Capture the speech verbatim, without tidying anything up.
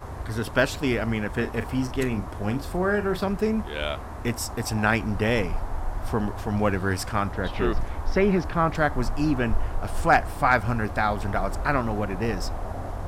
Because especially, I mean, if it, if he's getting points for it or something, yeah, it's it's a night and day from from whatever his contract is. Say his contract was even a flat five hundred thousand dollars. I don't know what it is.